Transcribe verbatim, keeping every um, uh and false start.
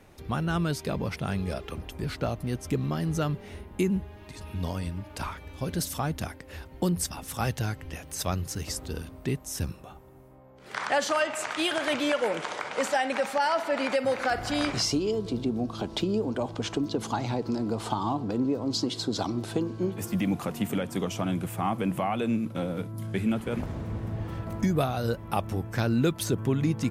Mein Name ist Gabor Steingart und wir starten jetzt gemeinsam in diesen neuen Tag. Heute ist Freitag und zwar Freitag, der zwanzigsten Dezember. Herr Scholz, Ihre Regierung ist eine Gefahr für die Demokratie. Ich sehe die Demokratie und auch bestimmte Freiheiten in Gefahr, wenn wir uns nicht zusammenfinden. Ist die Demokratie vielleicht sogar schon in Gefahr, wenn Wahlen äh, behindert werden? Überall Apokalypse. Politiker